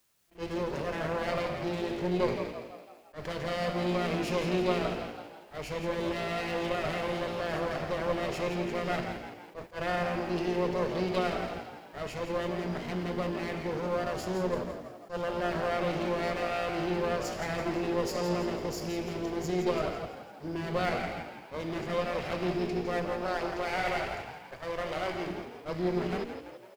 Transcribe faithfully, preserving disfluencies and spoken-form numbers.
وظهره على الدين كله. وكفى بالله شهيدا أشهد أن لا إله إلا الله وحده لا شريك له إقرارا به وتوحيدا. أشهد أن محمدا عبده ورسوله صلى الله عليه وعلى آله وأصحابه وسلم تسليما مزيدا. أما بعد، فإن خير الحديث كتاب الله تعالى وخير الهدي هدي محمد